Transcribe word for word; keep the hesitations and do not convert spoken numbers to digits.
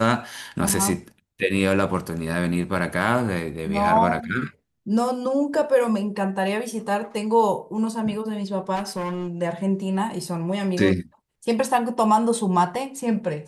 No sé si Ajá. has tenido la oportunidad de venir para acá, de, de viajar para acá. No, no, nunca, pero me encantaría visitar. Tengo unos amigos de mis papás, son de Argentina y son muy amigos. Sí. Siempre están tomando su mate, siempre.